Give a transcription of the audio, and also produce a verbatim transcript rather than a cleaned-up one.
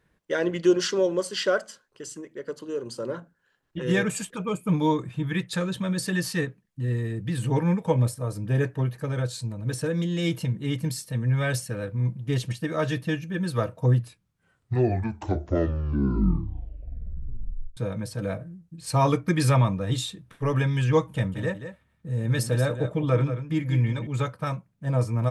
Yani bir dönüşüm olması şart. Kesinlikle katılıyorum sana. Bir Ee, diğer husus da dostum bu hibrit çalışma meselesi e, bir zorunluluk olması lazım devlet politikaları açısından da. Mesela milli eğitim, eğitim sistemi, üniversiteler. M- Geçmişte bir acı tecrübemiz var. Covid. Ne oldu? Kapandı. Mesela sağlıklı bir zamanda hiç problemimiz yokken bile e, mesela okulların bir günlüğüne uzaktan en azından